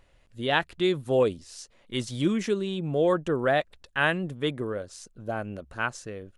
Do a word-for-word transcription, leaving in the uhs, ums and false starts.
The active voice is usually more direct and vigorous than the passive.